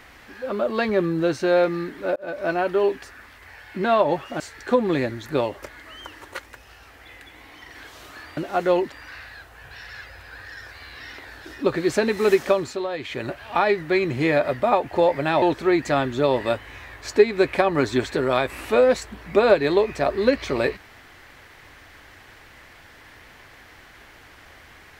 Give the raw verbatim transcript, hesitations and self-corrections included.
I'm at Lingham, there's um, a, a, an adult, no, that's Cumlian's gull. An adult. Look, if it's any bloody consolation, I've been here about quarter of an hour, three times over. Steve the camera's just arrived. First bird he looked at, literally.